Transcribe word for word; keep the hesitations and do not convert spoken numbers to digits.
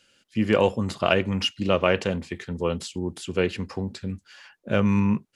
wie wir auch unsere eigenen Spieler weiterentwickeln wollen, zu, zu welchem Punkt hin. Ähm,